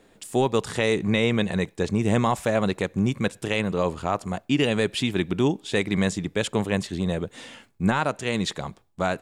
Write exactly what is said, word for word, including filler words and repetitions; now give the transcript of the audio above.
het voorbeeld ge- nemen. En ik, dat is niet helemaal fair, want ik heb niet met de trainer erover gehad. Maar iedereen weet precies wat ik bedoel. Zeker die mensen die die persconferentie gezien hebben. Na dat trainingskamp, waar